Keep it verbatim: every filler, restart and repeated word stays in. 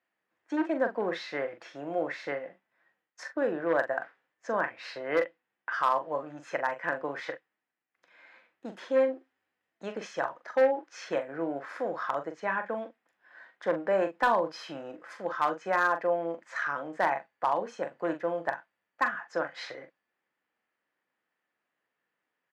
今天的故事题目是脆弱的钻石。好，我们一起来看故事。一天，一个小偷潜入富豪的家中，准备盗取富豪家中藏在保险柜中的大钻石。